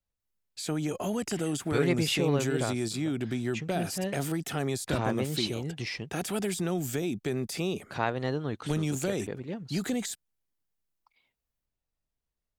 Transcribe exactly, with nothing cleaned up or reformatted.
So you owe it to those wearing Böyle the bir şey same olabilir jersey as you aslında. to be your Çünkü best mesela every time you step on the kahvenin field. şeyini düşün. That's why there's no vape in team. Kahve neden When you uykusuzluk vape, yapıyor biliyor you musun? can ex-